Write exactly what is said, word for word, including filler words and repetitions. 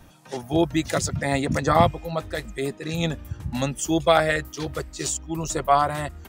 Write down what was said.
वो भी कर सकते हैं। ये पंजाब हुकूमत का एक बेहतरीन मंसूबा है। जो बच्चे स्कूलों से बाहर हैं